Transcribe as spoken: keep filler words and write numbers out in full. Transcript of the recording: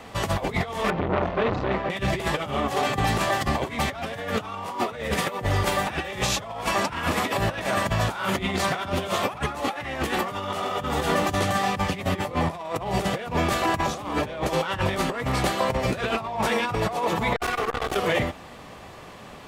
We gonna do what they say can be done. We got a long way to go and a short time to get there. I'm eastbound, just walk away and run. Keep your foot hard on the pedal, son, never mind them brakes. Let it all hang out, cause we got a run to make.